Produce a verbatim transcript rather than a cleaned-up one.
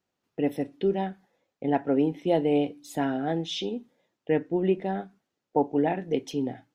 Prefectura en la provincia de Shaanxi, República Popular de China.